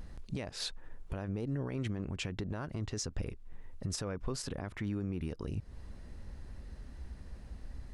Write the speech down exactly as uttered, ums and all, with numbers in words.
Yes, but I've made an arrangement which I did not anticipate, and so I posted after you immediately.